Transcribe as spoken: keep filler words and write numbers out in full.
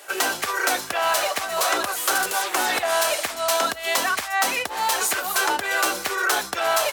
на дурака. Ой, босса новая, зацепила дурака.